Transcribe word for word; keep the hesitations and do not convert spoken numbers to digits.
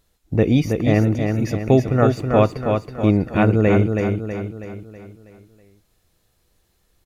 The East End is a popular spot in Adelaide.